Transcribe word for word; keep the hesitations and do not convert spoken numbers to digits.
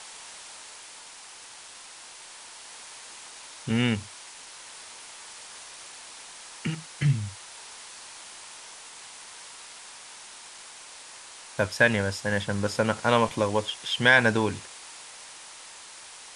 امم. طب ثانية بس، ثانية عشان بس انا انا ما اتلخبطش، اشمعنى دول؟